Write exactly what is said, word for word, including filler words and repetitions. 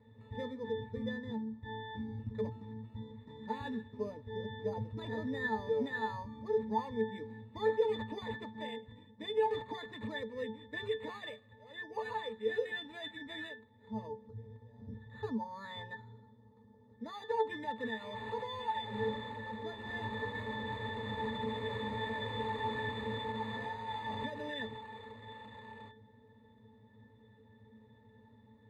Tell people to put down there. Come on. Ah, this is fun. God, this Michael, no, so. no. What is wrong with you? First you almost crushed the fence, then you almost crushed the trampoline, then you caught it. Why? Dude? Oh, come on. No, don't do nothing else. Come on. Cut the limb.